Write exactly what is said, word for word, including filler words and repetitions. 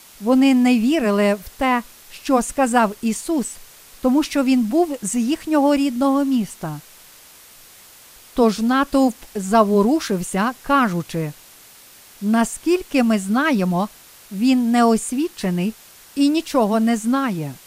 Вони не вірили в те, що сказав Ісус, тому що Він був з їхнього рідного міста. Тож натовп заворушився, кажучи: наскільки ми знаємо, він неосвічений і нічого не знає.